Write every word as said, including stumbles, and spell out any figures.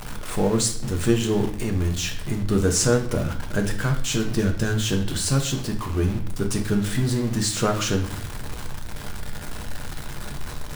force the visual image into the center and captured the attention to such a degree that the confusing distraction